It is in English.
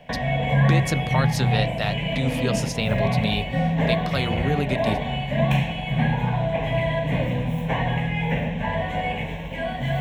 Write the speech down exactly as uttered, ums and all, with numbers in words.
bits and parts of it that do feel sustainable to me. They play really good defense.